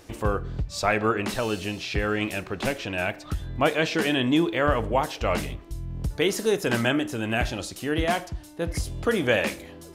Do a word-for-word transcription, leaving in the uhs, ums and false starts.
for Cyber Intelligence Sharing and Protection Act might usher in a new era of watchdogging. Basically, it's an amendment to the National Security Act that's pretty vague.